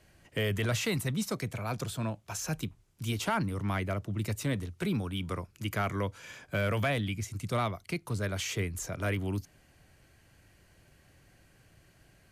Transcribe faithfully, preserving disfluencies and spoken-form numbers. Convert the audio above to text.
eh, della scienza. E visto che tra l'altro sono passati dieci anni ormai dalla pubblicazione del primo libro di Carlo eh, Rovelli, che si intitolava Che cos'è la scienza? La rivoluzione